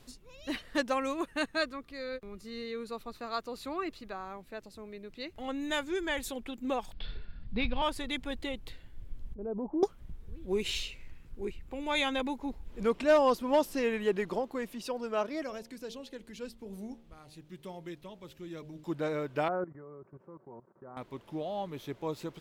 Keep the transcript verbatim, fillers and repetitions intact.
dans l'eau. Donc euh, on dit aux enfants de faire attention et puis bah on fait attention où on met nos pieds. On en a vu mais elles sont toutes mortes. Des grosses et des petites. Il y en a beaucoup ? Oui. Oui. Oui, pour moi il y en a beaucoup. Et donc là en ce moment c'est, il y a des grands coefficients de marée, alors est-ce que ça change quelque chose pour vous ? Bah, c'est plutôt embêtant parce qu'il y a beaucoup d'algues, tout ça quoi. Il y a un peu de courant mais c'est pas, c'est,